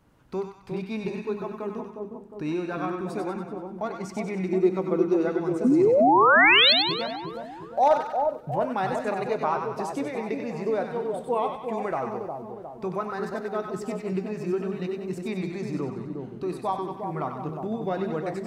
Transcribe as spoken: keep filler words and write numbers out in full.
तो थ्री की डिग्री को कम कर दो तो ये हो जाएगा टू से वन, और इसकी भी डिग्री कम कर दो तो हो जाएगा वन से जीरो, ठीक है। और वन माइनस करने के बाद जिसकी भी डिग्री जीरो आती है उसको आप क्यू में डाल दो, तो वन माइनस करने के बाद इसकी डिग्री जीरो जो, लेकिन इसकी डिग्री जीरो हो गई तो इसको आप क्यू में डाल दो, तो टू वाली वर्टेक्स